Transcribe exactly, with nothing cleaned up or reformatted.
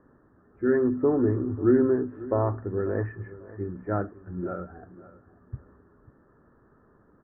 During filming, rumours sparked of a relationship between Judd and Lohan.